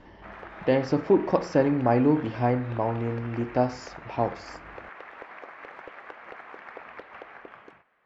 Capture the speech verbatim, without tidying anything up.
There is a food court selling Milo behind Manuelita's house.